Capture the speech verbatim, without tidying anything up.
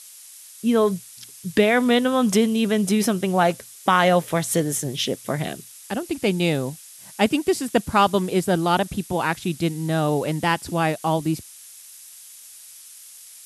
you know, bare minimum didn't even do something like file for citizenship for him. I don't think they knew. I think this is the problem, is a lot of people actually didn't know, and that's why all these